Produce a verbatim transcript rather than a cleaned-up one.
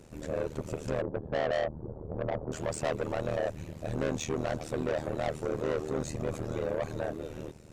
تكتفيها البشاره وما نعرفوش مصادر، معناها هنا نشريو من عند الفلاح ونعرفوا هذا تونسي مية بالمية، واحنا